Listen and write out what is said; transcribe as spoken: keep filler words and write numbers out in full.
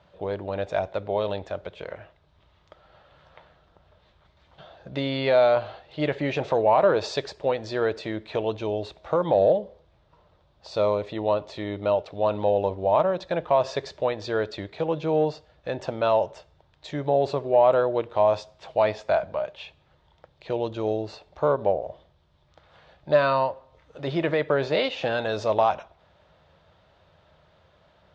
liquid when it's at the boiling temperature. The uh, heat of fusion for water is six point zero two kilojoules per mole. So if you want to melt one mole of water, it's going to cost six point zero two kilojoules, and to melt two moles of water would cost twice that much, kilojoules per mole. Now, the heat of vaporization is a lot